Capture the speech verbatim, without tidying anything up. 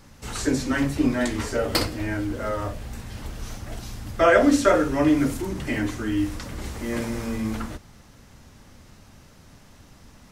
since nineteen ninety-seven, and uh, but I always started running the food pantry in